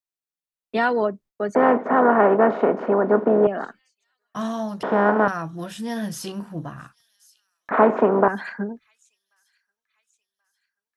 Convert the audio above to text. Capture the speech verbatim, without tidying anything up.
呀，我我现在差不多还有一个学期我就毕业了。哦，天呐，博士念得很辛苦吧？还行吧。